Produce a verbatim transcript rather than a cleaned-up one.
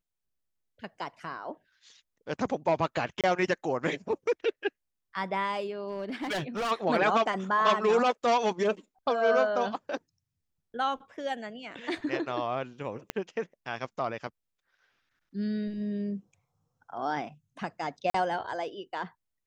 ผักกาดขาวเออถ้าผมบอกผักกาดแก้วนี่จะโกรธไหมอ่ะได้อยู่ได้ลอกบอกแล้วความรู้รอบโต๊ะผมเยอะความรู้รอบโต๊ะลอกเพื่อนนะเนี่ยแน่นอนผมอ่าครับต่อเลยครับอืมโอ้ยผักกาดแก้วแล้วอะไรอีกอะ